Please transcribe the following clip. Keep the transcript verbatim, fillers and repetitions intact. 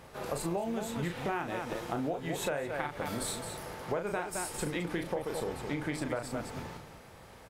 As long as you plan it and what you say happens, whether that's to increase profits or increase investment,